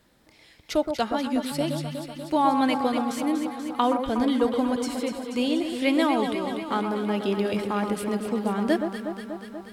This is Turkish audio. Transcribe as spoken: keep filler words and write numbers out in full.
Çok daha yüksek, bu Alman ekonomisinin Avrupa'nın lokomotifi değil freni olduğu anlamına geliyor ifadesini kullandı.